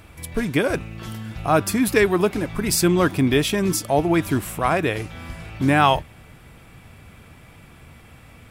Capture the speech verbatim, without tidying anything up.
It's pretty good. Uh, Tuesday, we're looking at pretty similar conditions all the way through Friday. Now,